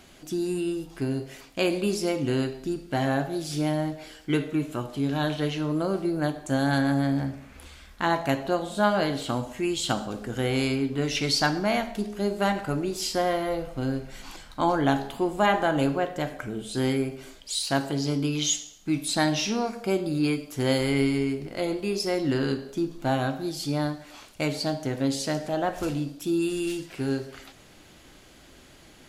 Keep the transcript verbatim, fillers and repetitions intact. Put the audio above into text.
Dit que elle lisait le Petit Parisien, le plus fort tirage des journaux du matin. À quatorze ans, elle s'enfuit sans regret de chez sa mère qui prévint le commissaire. On la retrouva dans les water-closets, ça faisait plus de cinq jours qu'elle y était. Elle lisait le Petit Parisien, elle s'intéressait à la politique.